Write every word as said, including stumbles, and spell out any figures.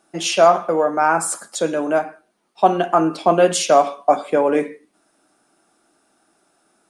seo a bhfuair measc tráthnóna chun an tionad seo a cheoladh.